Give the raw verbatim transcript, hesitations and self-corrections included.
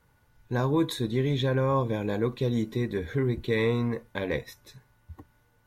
La route se dirige alors vers la localité de Hurricane à l'est.